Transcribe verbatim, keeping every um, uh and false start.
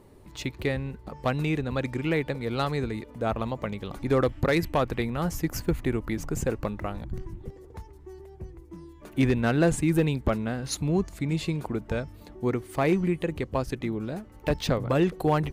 Chicken, பன்னீர், இந்த மாதிரி grill item எல்லாமே இதில் தாராளமாக பண்ணிக்கலாம். இதோட ப்ரைஸ் பார்த்துட்டிங்கன்னா சிக்ஸ் ஃபிஃப்டி ருபீஸ்க்கு செல் பண்ணுறாங்க. இது நல்ல சீசனிங் பண்ண ஸ்மூத் ஃபினிஷிங் கொடுத்த ஒரு ஃபைவ் லிட்டர் கெப்பாசிட்டி உள்ள டச் அவன். Bulk quantity